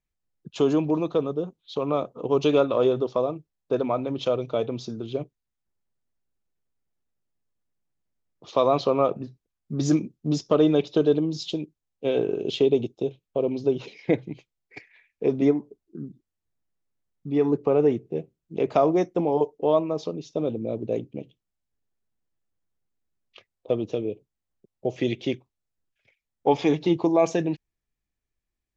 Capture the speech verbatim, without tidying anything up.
Çocuğun burnu kanadı. Sonra hoca geldi ayırdı falan. Dedim annemi çağırın kaydımı sildireceğim falan. Sonra biz- bizim biz parayı nakit ödediğimiz için e, şey de gitti. Paramız da E, bir yıl bir yıllık para da gitti. Ya kavga ettim o o andan sonra istemedim ya bir daha gitmek. Tabii tabii. O firki o firkiyi kullansaydım